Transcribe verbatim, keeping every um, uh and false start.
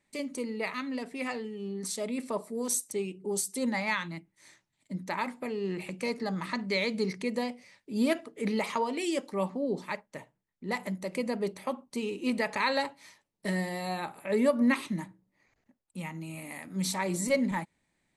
انت اللي عاملة فيها الشريفة في وسط وسطنا يعني. انت عارفة الحكاية لما حد عدل كده يك... اللي حواليه يكرهوه حتى. لا انت كده بتحطي ايدك على آه عيوبنا احنا، يعني مش عايزينها.